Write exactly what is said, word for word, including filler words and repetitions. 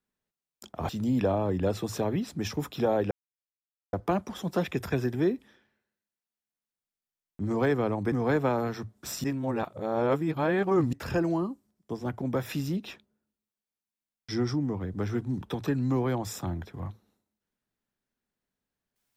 Artini, il a, il a son service, mais je trouve qu'il a, il a pas un pourcentage qui est très élevé. Murray va l'embêter. Murray va, je, si là, euh, Viraire, mais très loin, dans un combat physique. Je joue Murray. Bah, je vais tenter le Murray en cinq, tu vois.